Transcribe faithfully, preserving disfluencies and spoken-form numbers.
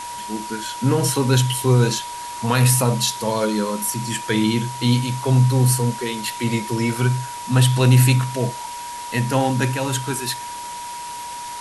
lutas. Não sou das pessoas que mais sabe de história ou de sítios para ir e, e como tu sou um bocadinho de espírito livre, mas planifico pouco. Então, daquelas coisas